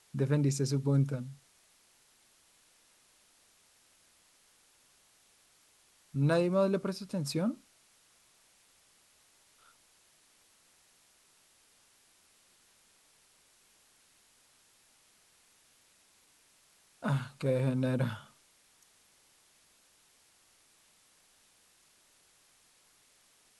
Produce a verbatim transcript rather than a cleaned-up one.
Defendiste su punto. ¿Nadie más le presta atención? Ah, qué género.